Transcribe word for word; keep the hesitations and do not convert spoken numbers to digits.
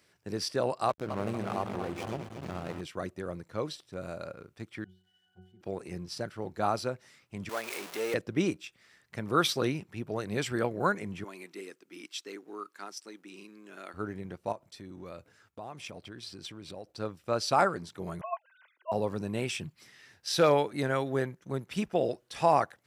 that is still up and running and operational. Uh, it is right there on the coast. Uh, pictures of people in central Gaza enjoying a day at the beach. Conversely, people in Israel weren't enjoying a day at the beach. They were constantly being uh, herded into to uh, bomb shelters as a result of uh, sirens going on all over the nation. So, you know, when when people talk